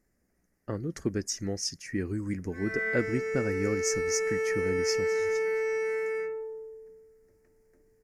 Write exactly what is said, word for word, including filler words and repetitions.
Un autre bâtiment situé rue Wilbrod abrite par ailleurs les services culturels et scientifiques.